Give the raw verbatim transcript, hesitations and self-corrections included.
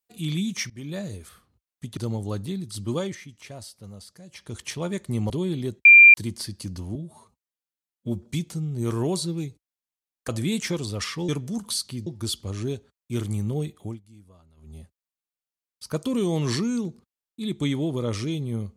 Ильич Беляев, домовладелец, бывающий часто на скачках, человек немолодой, лет тридцати двух, упитанный, розовый, под вечер зашел в петербургский дом к госпоже Ирниной Ольге Ивановне, с которой он жил, или, по его выражению,